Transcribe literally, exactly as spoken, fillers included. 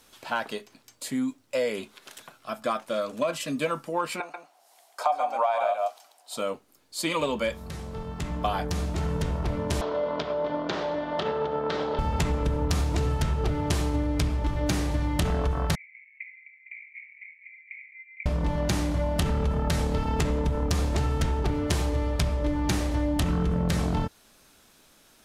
packet two A. I've got the lunch and dinner portion coming, coming right, right up. up. So, see you in a little bit. Bye.